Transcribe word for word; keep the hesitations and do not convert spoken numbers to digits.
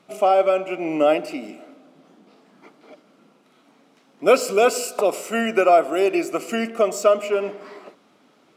five hundred ninety. This list of food that I've read is the food consumption